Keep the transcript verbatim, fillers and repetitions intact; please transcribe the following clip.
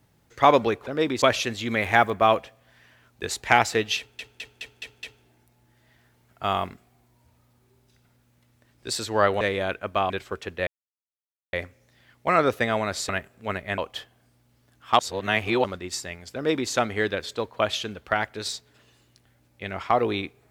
Probably there may be questions you may have about this passage. Um, this is where I want to say at about it for today. One other thing I want to say, I want to end out. How and I heal some of these things. There may be some here that still question the practice. You know, how do we